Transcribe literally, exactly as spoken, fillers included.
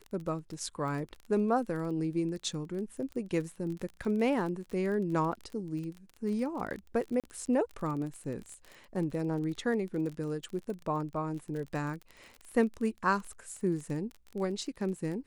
above described, the mother, on leaving the children, simply gives them the command that they are not to leave the yard, but makes no promises, and then on returning from the village with the bonbons in her bag, simply asks Susan, when she comes in,